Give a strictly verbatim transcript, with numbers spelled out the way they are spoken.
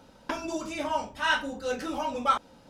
มึงดูที่ห้องผ้ากูเกินครึ่งห้องมึงบ้าง